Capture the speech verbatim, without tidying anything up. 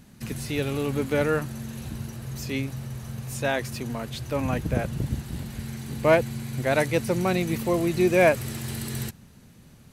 You can see it a little bit better. See, it sags too much. Don't like that. But gotta get some money before we do that.